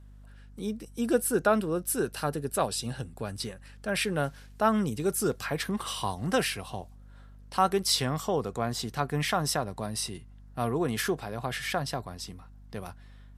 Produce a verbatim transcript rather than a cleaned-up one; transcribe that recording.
一一个字单独的字，它这个造型很关键，但是呢，当你这个字排成行的时候，它跟前后的关系，它跟上下的关系啊，如果你竖排的话是上下关系嘛，对吧？